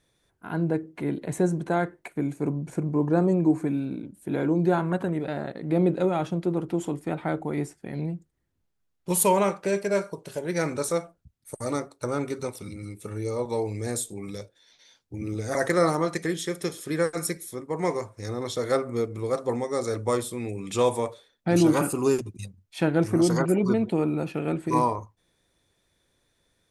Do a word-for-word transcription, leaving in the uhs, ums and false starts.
عندك الاساس بتاعك في ال- في ال- في البروجرامينج وفي ال- في العلوم دي عامه يبقى جامد قوي عشان تقدر توصل فيها لحاجه كويسه، فاهمني؟ بص، هو انا كده كده كنت خريج هندسه، فانا تمام جدا في ال- في الرياضه والماس وال... وال... على كده انا عملت كارير شيفت في فريلانسنج في البرمجه. يعني انا شغال ب- بلغات برمجه زي البايثون والجافا، حلو. وشغال ش- في الويب يعني. شغال في انا الويب شغال في الويب. ديفلوبمنت ولا شغال في ايه؟ اه